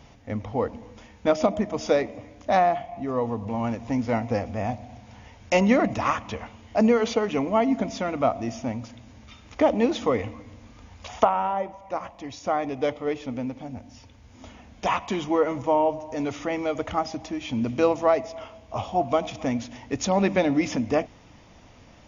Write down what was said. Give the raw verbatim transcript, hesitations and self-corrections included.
important. Now, some people say, ah, you're overblowing it. Things aren't that bad. And you're a doctor, a neurosurgeon. Why are you concerned about these things? I've got news for you. Five doctors signed the Declaration of Independence. Doctors were involved in the framing of the Constitution, the Bill of Rights, a whole bunch of things. It's only been in recent decades